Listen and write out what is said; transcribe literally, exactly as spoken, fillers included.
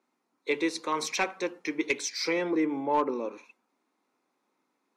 It is constructed to be extremely modular.